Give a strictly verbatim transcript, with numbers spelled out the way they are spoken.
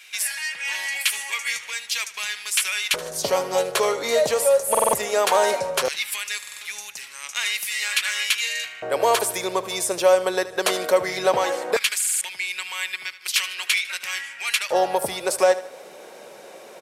Strong and courageous, see your mind. Them want to steal my peace and joy, me let them in career of mine. Them mess for me no mind, they make me strong no weak no time. All my feet no slide.